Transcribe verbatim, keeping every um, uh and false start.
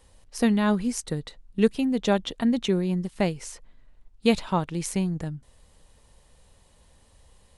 So now he stood, looking the judge and the jury in the face, yet hardly seeing them.